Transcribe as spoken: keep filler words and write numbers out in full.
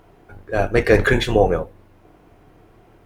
ไม่เกินครึ่งชั่วโมงเดี๋ยว